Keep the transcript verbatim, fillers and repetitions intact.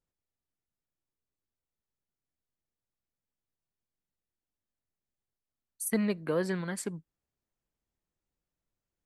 سن الجواز المناسب.